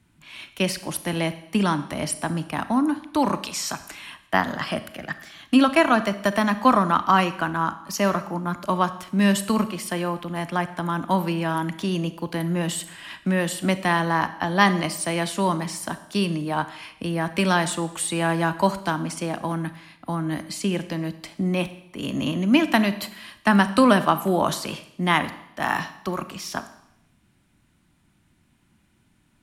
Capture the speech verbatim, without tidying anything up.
keskustelleet tilanteesta, mikä on Turkissa tällä hetkellä. Niilo, kerroit, että tänä korona-aikana seurakunnat ovat myös Turkissa joutuneet laittamaan oviaan kiinni, kuten myös, myös me täällä lännessä ja Suomessakin, ja, ja tilaisuuksia ja kohtaamisia on, on siirtynyt nettiin. Niin miltä nyt tämä tuleva vuosi näyttää Turkissa?